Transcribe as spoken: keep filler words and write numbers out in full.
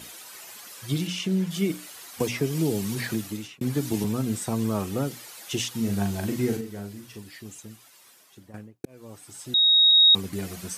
girişimci başarılı olmuş ve girişimde bulunan insanlarla çeşitli nedenlerle bir araya geldiği çalışıyorsun. İşte dernekler vasıtasıyla bir aradasın.